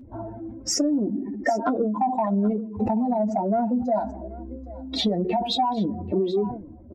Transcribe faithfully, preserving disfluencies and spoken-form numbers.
ซึ่งการอ้างอิงข้อความนี้ทำให้เราสามารถที่จะเขียนแคปชั่นหรือ